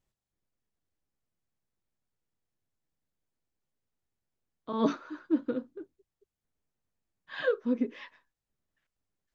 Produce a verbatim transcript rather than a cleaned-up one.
어, 거기